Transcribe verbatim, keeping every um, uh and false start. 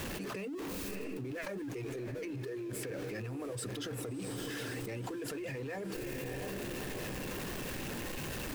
الثاني بيلاعب الباقي الفرق، يعني هم لو ستاشر فريق يعني كل فريق هيلاعب